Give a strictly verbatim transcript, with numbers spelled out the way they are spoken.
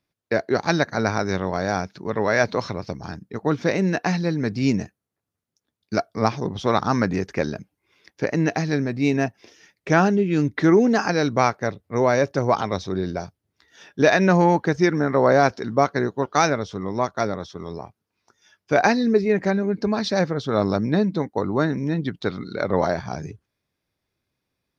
ي يعلّق على هذه الروايات وروايات أخرى طبعًا، يقول: "فإن أهل المدينة" لأ لاحظوا بصورة عامة دي يتكلم، "فإن أهل المدينة كانوا ينكرون على الباقر روايته عن رسول الله، لأنه كثير من روايات الباقر يقول قال رسول الله، قال رسول الله." فأهل المدينة كانوا يقولون: "أنت ما شايف رسول الله، منين تنقل؟ وين منين جبت ال الرواية هذه؟"